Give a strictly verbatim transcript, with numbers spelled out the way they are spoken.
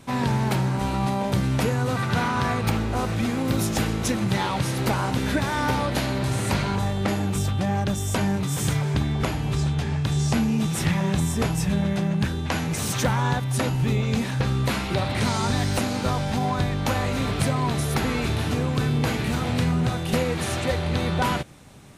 Vilified, abused, denounced by the crowd. Silence, reticence, be taciturn. Strive to be laconic to the point where you don't speak. You and me communicate strictly by